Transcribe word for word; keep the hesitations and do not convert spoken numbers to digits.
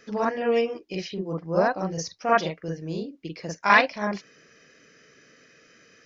wondering if you would work on this project with me, because I can't